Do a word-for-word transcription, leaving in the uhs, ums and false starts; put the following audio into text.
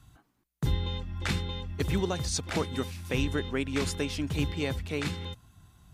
If you would like to support your favorite radio station, K P F K,